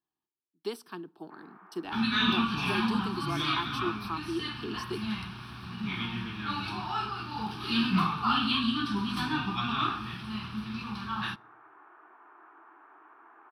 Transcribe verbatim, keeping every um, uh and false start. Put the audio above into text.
this kind of porn to that. No, because I do think there's a lot of actual copy and paste that